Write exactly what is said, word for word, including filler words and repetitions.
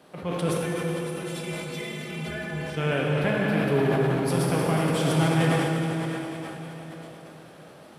Podczas tego, że ten tytuł został Pani przyznany